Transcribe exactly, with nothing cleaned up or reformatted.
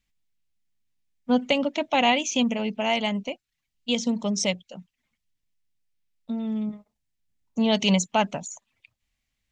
No tengo que parar y siempre voy para adelante y es un concepto. Mm, y no tienes patas.